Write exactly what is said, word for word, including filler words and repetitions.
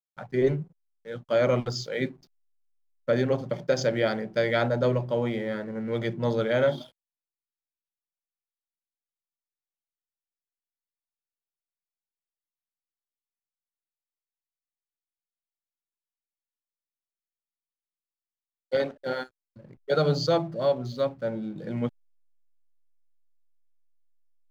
ساعتين من القاهرة للصعيد. فدي نقطة تحتسب يعني، تجعلنا دولة قوية يعني من وجهة نظري أنا. أنت كده بالظبط، أه بالظبط. الم-